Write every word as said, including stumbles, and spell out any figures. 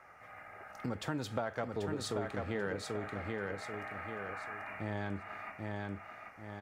I'm going to turn this back up a little bit so we can hear it, so we can hear it, so we can hear it, so we can hear it. And, and, and.